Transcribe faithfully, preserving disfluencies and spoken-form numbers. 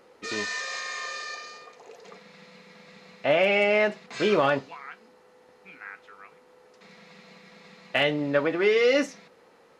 And we won. And the winner is